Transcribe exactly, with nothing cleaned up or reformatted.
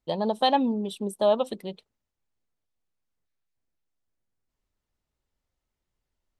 لان انا فعلا مش مستوعبه فكرته.